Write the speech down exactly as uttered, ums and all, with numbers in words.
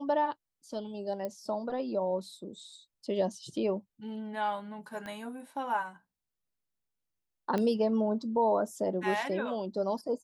Sombra, se eu não me engano, é Sombra e Ossos. Você já assistiu? Não, nunca nem ouvi falar. Amiga, é muito boa, sério, eu gostei Sério? muito. Eu não sei se